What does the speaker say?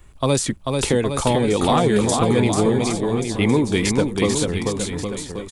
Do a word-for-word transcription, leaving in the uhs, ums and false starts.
Unless you care to call me a liar in so many words, he moved a step closer.